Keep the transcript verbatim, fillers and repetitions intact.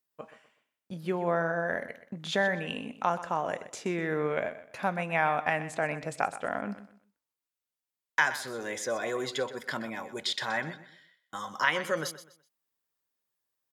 your journey, I'll call it, to coming out and starting testosterone? Absolutely. So I always joke with coming out, which time? Um, I am from a